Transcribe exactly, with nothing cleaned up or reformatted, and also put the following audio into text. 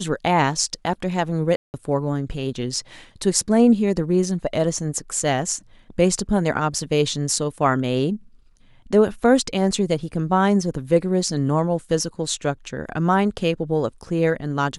were asked, after having written the foregoing pages, to explain here the reason for Edison's success based upon their observations so far made. They would first answer that he combines with a vigorous and normal physical structure a mind capable of clear and logical